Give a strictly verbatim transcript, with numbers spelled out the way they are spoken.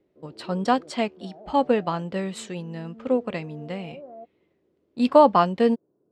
뭐 전자책 이펍을 만들 수 있는 프로그램인데 이거 만든